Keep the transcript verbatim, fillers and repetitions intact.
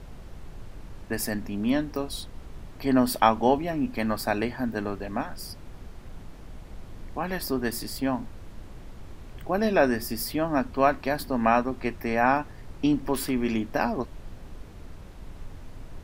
de sentimientos que nos agobian y que nos alejan de los demás. ¿Cuál es tu decisión? ¿Cuál es la decisión actual que has tomado que te ha imposibilitado